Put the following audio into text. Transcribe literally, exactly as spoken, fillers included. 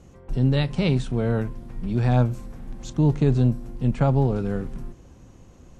In that case where you have school kids in, in trouble or they're